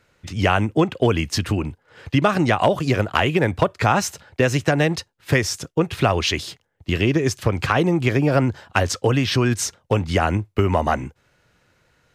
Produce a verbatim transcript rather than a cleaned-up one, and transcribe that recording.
Jan und Uli zu tun. Die machen ja auch ihren eigenen Podcast, der sich da nennt Fest und Flauschig. Die Rede ist von keinen geringeren als Olli Schulz und Jan Böhmermann.